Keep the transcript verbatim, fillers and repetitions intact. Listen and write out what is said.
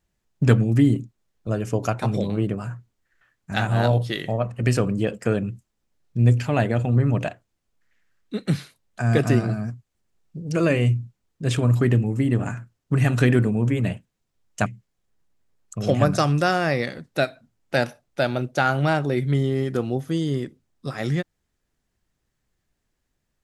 The Movie เราจะโฟกัสกัน ครับผ The ม Movie ดีกว่าอ่าอ่าเพราะโอเคเพราะว่าเอพิโซดมันเยอะเกินนึกเท่าไหร่ก็คงไม่หมดอ่ะอืมอ่าก็จริงอ่าอ่าก็เลยจะชวนคุย The Movie ดีกว่าคุณแฮมเคยดู The Movie ไหนจำของผมคุณแฮมอ่ะมันจำได้แต่แต่แต่มันจางมากเลยมี The Movie หลายเรื่อง